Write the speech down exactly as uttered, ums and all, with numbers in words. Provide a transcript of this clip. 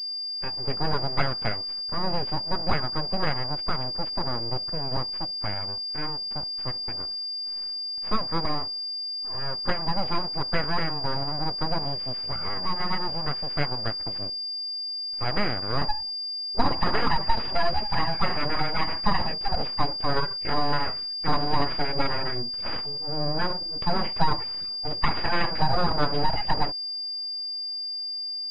di quello che valuterò. Come dice, dobbiamo continuare a restare in questo mondo e quindi accettare anche certe cose. So come eh, quando ad esempio parlando in un gruppo di amici si ah ma magari si ma si sa come così. È vero, eh? Molto vero, questo è il problema della realtà perché rispetto al essere veramente. Non conosco il personaggio Roma di Marta